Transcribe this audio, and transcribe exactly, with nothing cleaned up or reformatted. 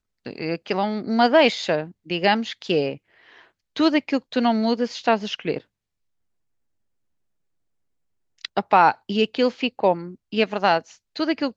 Aquilo é um- uma deixa, digamos que é tudo aquilo que tu não mudas estás a escolher. Opá, e aquilo ficou-me, e é verdade, tudo aquilo